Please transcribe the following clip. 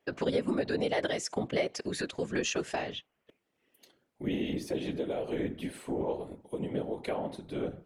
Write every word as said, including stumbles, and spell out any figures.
Pourriez-vous me donner l'adresse complète où se trouve le chauffage? Oui, il s'agit de la rue Dufour, au numéro quarante-deux.